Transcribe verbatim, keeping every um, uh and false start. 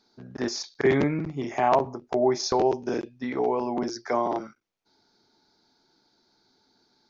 The spoon he held, the boy saw that the oil was gone.